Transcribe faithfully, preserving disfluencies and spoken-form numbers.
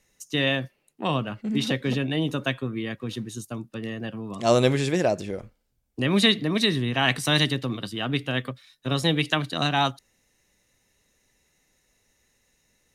prostě pohoda. Víš, jakože není to takový, jako že by se tam úplně nervoval. Ale nemůžeš vyhrát, že jo? Nemůžeš, nemůžeš vyhrát, jako samozřejmě tě to mrzí. Já bych to jako, hrozně bych tam chtěl hrát